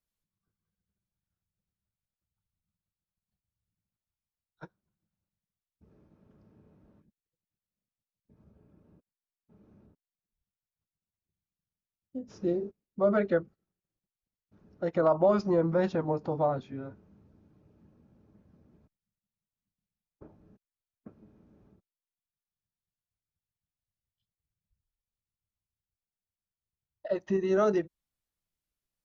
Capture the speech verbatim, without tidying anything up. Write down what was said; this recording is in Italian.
Eh sì, ma perché? Perché la Bosnia invece è molto facile. E ti dirò di